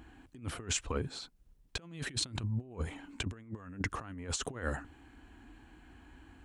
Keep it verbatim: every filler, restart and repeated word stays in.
In the first place, tell me if you sent a boy to bring Bernard to Crimea Square.